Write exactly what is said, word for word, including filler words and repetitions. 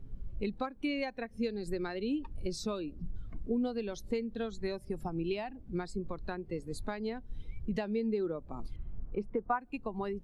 El Parque de Atracciones de Madrid es hoy uno de los centros de ocio familiar más importantes de España y también de Europa. Este parque, como he dicho